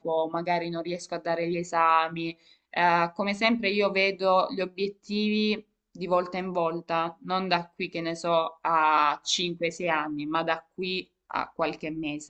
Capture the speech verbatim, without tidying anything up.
troppo, magari non riesco a dare gli esami. Eh, come sempre io vedo gli obiettivi di volta in volta, non da qui che ne so a cinque sei anni, ma da qui a qualche mese.